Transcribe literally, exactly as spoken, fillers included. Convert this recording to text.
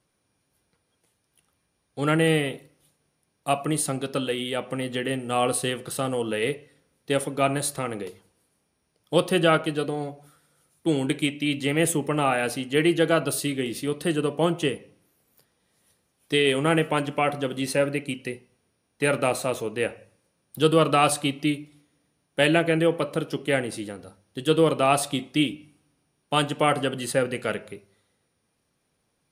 ਉਹਨਾਂ ਨੇ ਆਪਣੀ ਸੰਗਤ ਲਈ, ਆਪਣੇ ਜਿਹੜੇ ਨਾਲ ਸੇਵਕ ਸਨ ਉਹ ਲਏ ਅਤੇ ਅਫਗਾਨਿਸਤਾਨ ਗਏ। ਉੱਥੇ ਜਾ ਕੇ ਜਦੋਂ ਢੂੰਡ ਕੀਤੀ, ਜਿਵੇਂ ਸੁਪਨਾ ਆਇਆ ਸੀ, ਜਿਹੜੀ ਜਗ੍ਹਾ ਦੱਸੀ ਗਈ ਸੀ, ਉੱਥੇ ਜਦੋਂ ਪਹੁੰਚੇ ਅਤੇ ਉਹਨਾਂ ਨੇ ਪੰਜ ਪਾਠ ਜਪਜੀ ਸਾਹਿਬ ਦੇ ਕੀਤੇ ਅਤੇ ਅਰਦਾਸਾ ਸੋਧਿਆ। ਜਦੋਂ ਅਰਦਾਸ ਕੀਤੀ, ਪਹਿਲਾਂ ਕਹਿੰਦੇ ਉਹ ਪੱਥਰ ਚੁੱਕਿਆ ਨਹੀਂ ਸੀ ਜਾਂਦਾ, ਅਤੇ ਜਦੋਂ ਅਰਦਾਸ ਕੀਤੀ ਪੰਜ ਪਾਠ ਜਪਜੀ ਸਾਹਿਬ ਦੇ ਕਰਕੇ,